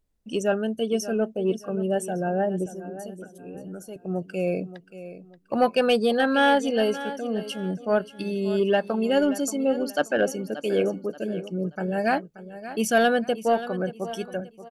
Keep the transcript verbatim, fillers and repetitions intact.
Y usualmente yo suelo pedir comida salada en vez de dulce porque, no sé, como que como que me llena más y la disfruto mucho mejor. Y la comida dulce sí me gusta, pero siento que llega un punto en el que me empalaga y solamente puedo comer poquito.